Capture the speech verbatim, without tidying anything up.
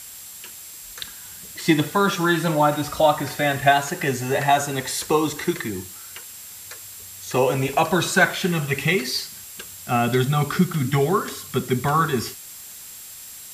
See, the first reason why this clock is fantastic is that it has an exposed cuckoo. So in the upper section of the case, uh, there's no cuckoo doors, but the bird is